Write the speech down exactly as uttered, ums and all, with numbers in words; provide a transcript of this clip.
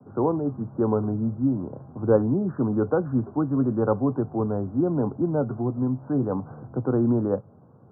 Информационная система наведения. В дальнейшем ее также использовали для работы по наземным и надводным целям, которые имели